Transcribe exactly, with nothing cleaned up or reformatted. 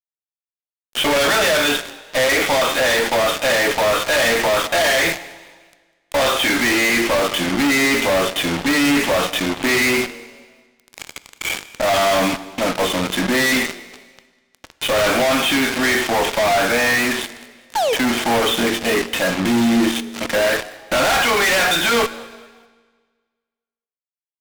So what I really have is A plus A plus A plus A plus A plus two B plus two B plus two B plus two B. Um, no, plus one to two B. So I have one, two, three, four, five A's, two, four, six, eight, ten B's. Okay. Now that's what we have to do.